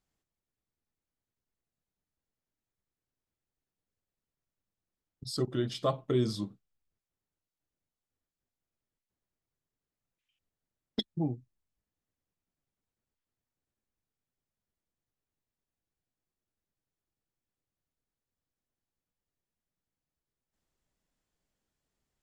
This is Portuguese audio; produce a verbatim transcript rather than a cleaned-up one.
O seu cliente está preso. Hum.